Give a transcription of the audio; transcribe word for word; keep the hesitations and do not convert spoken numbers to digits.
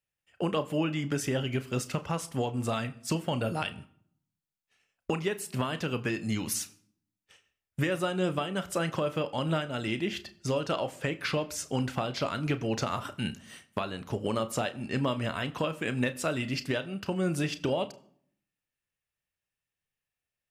Und obwohl die bisherige Frist verpasst worden sei, so von der Leyen. Und jetzt weitere Bild-News. Wer seine Weihnachtseinkäufe online erledigt, sollte auf Fake-Shops und falsche Angebote achten. Weil in Corona-Zeiten immer mehr Einkäufe im Netz erledigt werden, tummeln sich dort